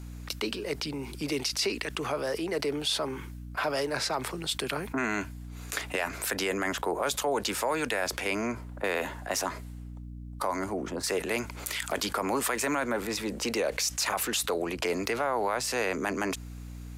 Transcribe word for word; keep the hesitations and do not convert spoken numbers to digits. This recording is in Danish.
del af din identitet, at du har været en af dem, som har været en af samfundets støtter, ikke? Mm. Ja, fordi at man skulle også tro, at de får jo deres penge, øh, altså kongehuset selv, ikke? Og de kommer ud, for eksempel, hvis vi, de der taffelstol igen, det var jo også, øh, man, man